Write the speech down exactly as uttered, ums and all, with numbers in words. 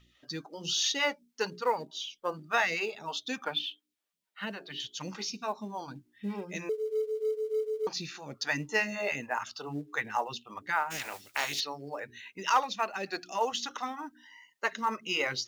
Natuurlijk ontzettend trots, want wij als Tukkers hadden dus het Songfestival gewonnen. Mooi. En voor Twente en de Achterhoek en alles bij elkaar en over IJssel en, en alles wat uit het oosten kwam, dat kwam eerst.